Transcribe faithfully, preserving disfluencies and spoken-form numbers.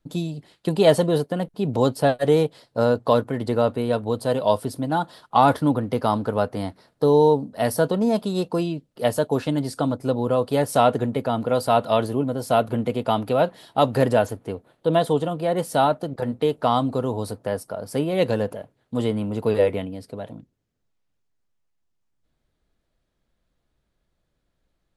कि क्योंकि ऐसा भी हो सकता है ना कि बहुत सारे कॉर्पोरेट जगह पे या बहुत सारे ऑफिस में ना आठ नौ घंटे काम करवाते हैं। तो ऐसा तो नहीं है कि ये कोई ऐसा क्वेश्चन है जिसका मतलब हो रहा हो कि यार सात घंटे काम कराओ, सात आवर्स रूल, मतलब सात घंटे के काम के बाद आप घर जा सकते हो। तो मैं सोच रहा हूँ कि यार ये सात घंटे काम करो, हो सकता है इसका सही है या गलत है। मुझे नहीं, मुझे कोई आइडिया नहीं है इसके बारे में।